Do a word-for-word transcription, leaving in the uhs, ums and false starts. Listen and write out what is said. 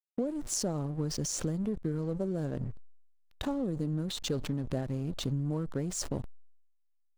What it saw was a slender girl of eleven, taller than most children of that age and more graceful.